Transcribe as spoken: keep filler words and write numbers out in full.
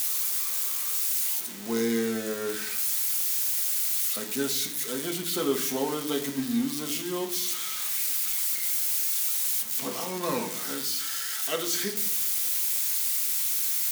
where I guess I guess instead of floaters that can be used as shields. But I don't know. I just, I just hit.